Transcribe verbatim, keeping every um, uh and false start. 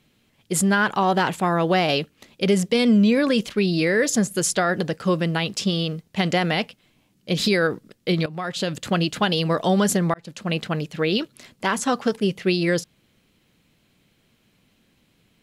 is not all that far away. It has been nearly three years since the start of the COVID nineteen pandemic. And here in you know, March of twenty twenty, and we're almost in March of twenty twenty-three. That's how quickly three years